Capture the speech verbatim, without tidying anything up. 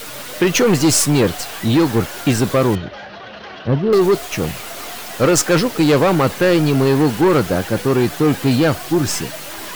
Причем здесь смерть, йогурт и Запорожье? А дело вот в чем. Расскажу-ка я вам о тайне моего города, о которой только я в курсе,